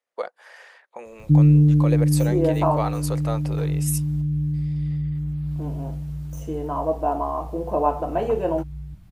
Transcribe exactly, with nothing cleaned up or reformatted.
con, con, con le persone Sì, anche di qua, non esatto. soltanto turisti. Mm, mm. Sì, no, vabbè, ma comunque guarda, meglio che non